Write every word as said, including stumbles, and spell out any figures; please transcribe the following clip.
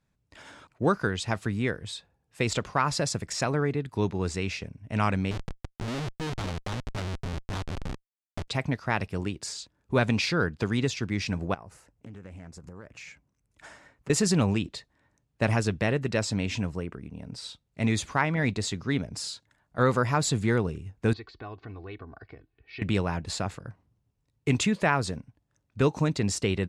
Workers have for years faced a process of accelerated globalization and automation. Technocratic elites who have ensured the redistribution of wealth into the hands of the rich. This is an elite that has abetted the decimation of labor unions and whose primary disagreements are over how severely those expelled from the labor market should be allowed to suffer. In two thousand, Bill Clinton stated